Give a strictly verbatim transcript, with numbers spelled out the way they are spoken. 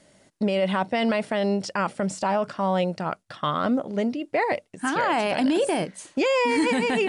made it happen. My friend uh, from style calling dot com, Lindy Barrett, is Hi, here. Hi, I made it. Yay!